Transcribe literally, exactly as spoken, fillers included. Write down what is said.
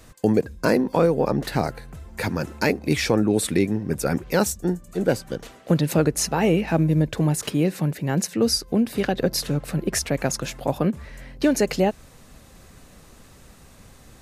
Und mit einem Euro am Tag kann man eigentlich schon loslegen mit seinem ersten Investment. Und in Folge zwei haben wir mit Thomas Kehl von Finanzfluss und Firat Öztürk von X-Trackers gesprochen, die uns erklärt,